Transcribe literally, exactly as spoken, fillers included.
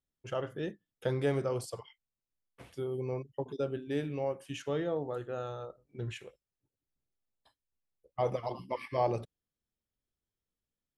مش عارف ايه، كان جامد قوي الصراحه. كنت نروح كده بالليل نقعد فيه شويه وبعد كده نمشي بقى. قعدة على البحر على